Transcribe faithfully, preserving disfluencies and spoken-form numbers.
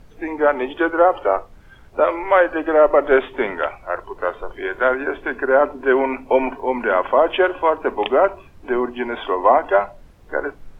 Stinga nici de dreapta. Dar mai degrabă de stânga ar putea să fie. Dar este creat de un om, om de afaceri foarte bogat, de origine slovacă, care